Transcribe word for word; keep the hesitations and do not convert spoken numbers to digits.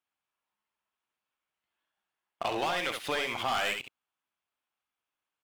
A line of flame high